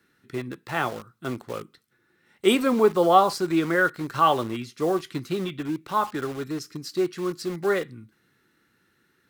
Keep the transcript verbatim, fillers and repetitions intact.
independent power, unquote. Even with the loss of the American colonies, George continued to be popular with his constituents in Britain.